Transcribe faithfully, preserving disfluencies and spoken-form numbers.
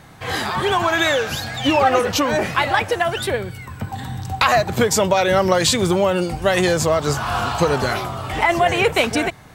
You know what it is? You want to know the truth? I'd like to know the truth. I had to pick somebody, and I'm like, she was the one right here, so I just put her down. And what do you think? Do you think?